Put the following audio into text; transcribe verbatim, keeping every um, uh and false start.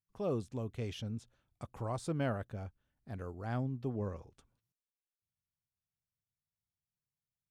closed locations across America and around the world.